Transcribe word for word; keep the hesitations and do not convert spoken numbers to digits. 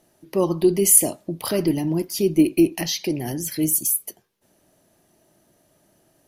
Le port d'Odessa où près de la moitié des et ashkénazes résistent.